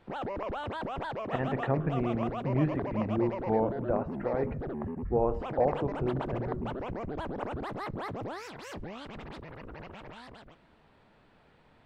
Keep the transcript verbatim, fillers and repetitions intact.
And the accompanying music video for Last Strike was also filmed and released.